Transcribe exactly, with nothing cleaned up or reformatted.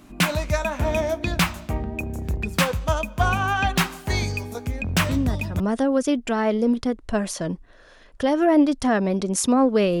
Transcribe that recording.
In that her mother was a dry, limited person, clever and determined in small ways.